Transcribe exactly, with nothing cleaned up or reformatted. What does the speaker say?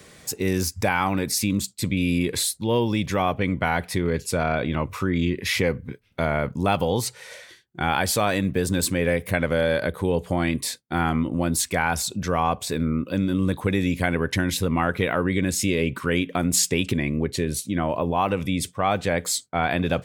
is down. It seems to be slowly dropping back to its uh, you know pre-ship uh, levels. Uh, I saw In Business made a kind of a, a cool point. Um, once gas drops and, and then liquidity kind of returns to the market, are we going to see a great unstakening, which is, you know, a lot of these projects uh, ended up